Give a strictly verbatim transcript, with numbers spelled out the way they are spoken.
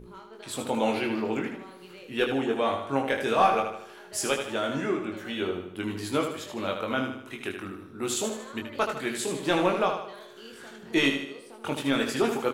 qui sont en danger aujourd'hui. Il y a beau y avoir un plan cathédrale, c'est vrai qu'il y a un mieux depuis deux mille dix-neuf, puisqu'on a quand même pris quelques leçons, mais pas toutes les leçons, bien loin de là. Et quand il y a un accident, il faut quand